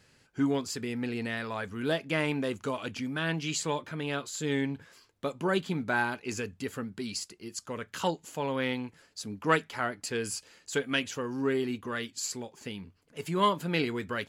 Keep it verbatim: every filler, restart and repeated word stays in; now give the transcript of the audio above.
Who Wants to Be a Millionaire live roulette game. They've got a Jumanji slot coming out soon. But Breaking Bad is a different beast. It's got a cult following, some great characters, so it makes for a really great slot theme. If you aren't familiar with Breaking